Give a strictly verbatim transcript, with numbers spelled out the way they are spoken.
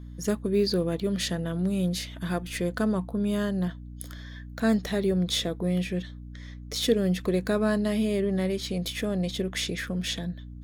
za kuba izooba ry'omushana mwingi aha bicweka makumi ana kandi tihariyo omugisha gw'enjura. Tikirungi kureka abaana aheeru nari ekintu kyona ekirikushiisha omushana.